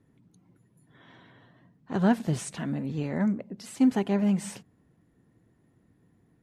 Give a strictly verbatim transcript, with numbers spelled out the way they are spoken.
I love this time of year. It just seems like everything's